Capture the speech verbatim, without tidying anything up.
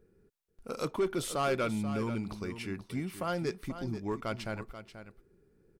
A quick aside on nomenclature, do you find that people who work on China